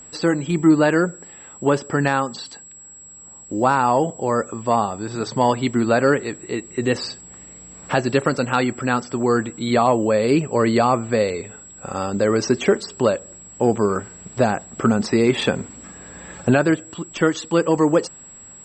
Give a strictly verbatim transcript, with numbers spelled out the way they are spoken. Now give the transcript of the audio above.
certain Hebrew letter was pronounced wow or vav. This is a small Hebrew letter. It, it, it this has a difference on how you pronounce the word Yahweh or Yahweh. Uh, there was a church split over that pronunciation. Another pl- church split over which